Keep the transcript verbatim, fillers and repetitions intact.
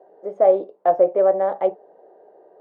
Entonces ahí, o sea, ahí te van a, ahí